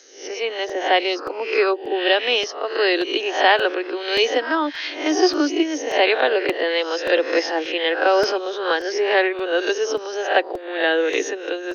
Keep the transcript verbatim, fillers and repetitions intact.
es innecesario, es como que cúbrame eso para poder utilizarlo, porque uno dice, no, eso es justo y necesario para lo que tenemos, pero pues al fin y al cabo somos humanos y algunas veces somos hasta acumuladores, entonces